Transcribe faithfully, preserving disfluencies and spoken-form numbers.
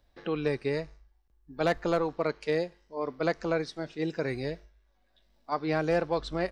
Tool लेके black colour ऊपर रखे और ब्लैक कलर इसमें फिल करेंगे। अब यहाँ लेयर बॉक्स में